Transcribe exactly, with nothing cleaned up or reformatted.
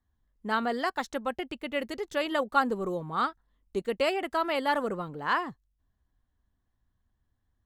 நாமெல்லாம் கஷ்டப்பட்டு டிக்கெட் எடுத்துட்டு ட்ரெயின்ல உட்கார்ந்து வருவோமா? டிக்கெட்டே எடுக்காம எல்லாரும் வருவாங்களா?